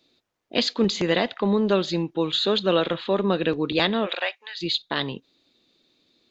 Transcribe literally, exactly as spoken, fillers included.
És considerat com un dels impulsors de la reforma gregoriana als regnes hispànics.